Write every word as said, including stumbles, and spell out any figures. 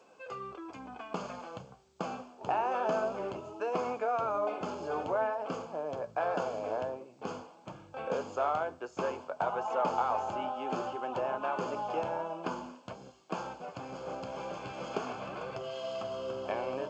Everything goes away. It's hard to say forever, so I'll see you here and there now and again.